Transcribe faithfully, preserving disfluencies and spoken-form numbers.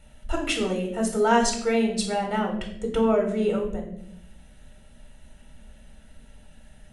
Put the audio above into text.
Punctually, as the last grains ran out, the door reopened.